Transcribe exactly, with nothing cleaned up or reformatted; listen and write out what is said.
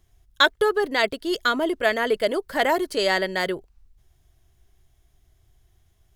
October నాటికి అమలు ప్రణాళికను ఖరారు చేయాలన్నారు.